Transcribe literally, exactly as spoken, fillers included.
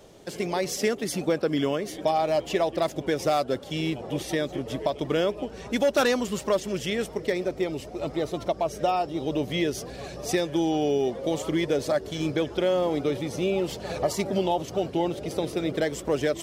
Tem mais cento e cinquenta milhões para tirar o tráfego pesado aqui do centro de Pato Branco e voltaremos nos próximos dias porque ainda temos ampliação de capacidade, rodovias sendo construídas aqui em Beltrão, em Dois Vizinhos, assim como novos contornos que estão sendo entregues aos projetos.